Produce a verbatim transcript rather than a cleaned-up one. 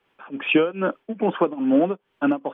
fonctionne où qu'on soit dans le monde, à n'importe